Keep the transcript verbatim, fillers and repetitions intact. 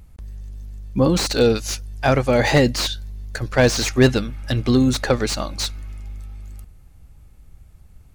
Most of Out of Our Heads comprises rhythm and blues cover songs.